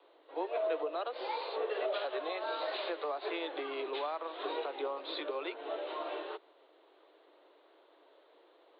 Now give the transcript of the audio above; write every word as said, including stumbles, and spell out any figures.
Bung Tribuners, saat ini situasi di luar Stadion Sidolik